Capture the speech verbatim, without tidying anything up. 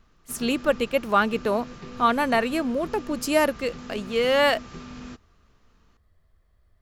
Sleeper ticket வாங்கிட்டோம், ஆனா நிறைய மூட்டை பூச்சியா இருக்கு, ஐயே.